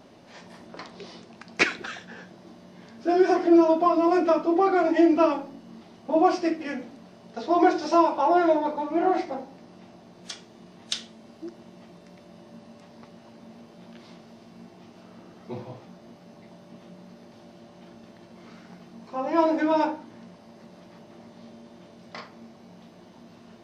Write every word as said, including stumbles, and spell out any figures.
Sen lisäksi minä lupaan alentaa tupakan hintaa kovastikin. Että Suomesta saa halvemmalla kuin Virosta. Oho. Kalja on hyvä.